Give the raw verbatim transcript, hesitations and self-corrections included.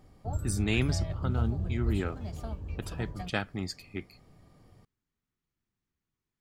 His name is a pun on Uryo, a type of Japanese cake.